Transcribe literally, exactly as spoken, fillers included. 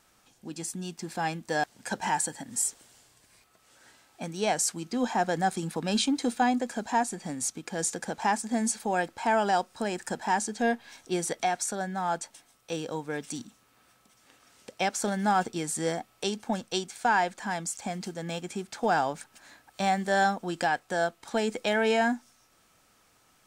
We just need to find the capacitance. And yes, we do have enough information to find the capacitance because the capacitance for a parallel plate capacitor is epsilon naught A over D. The epsilon naught is eight point eight five times ten to the negative twelve. And uh, we got the plate area